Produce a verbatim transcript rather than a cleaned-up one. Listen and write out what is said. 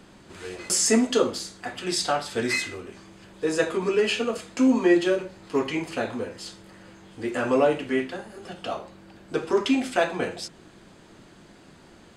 Symptoms actually starts very slowly. There is accumulation of two major protein fragments, the amyloid beta and the tau. The protein fragments